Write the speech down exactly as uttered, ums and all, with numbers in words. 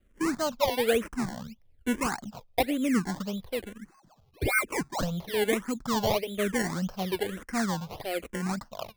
You don't dare to waste time. Besides, every minute is of importance. Then to their headquarters and go down in time to get his cargo discharged for the Maxwell.